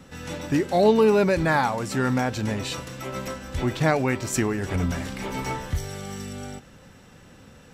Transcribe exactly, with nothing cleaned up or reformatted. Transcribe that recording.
The only limit now is your imagination. We can't wait to see what you're gonna make.